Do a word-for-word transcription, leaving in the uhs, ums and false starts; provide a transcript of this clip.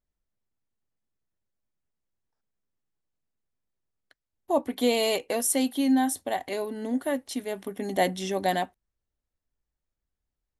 Pô, porque eu sei que nas pra... eu nunca tive a oportunidade de jogar na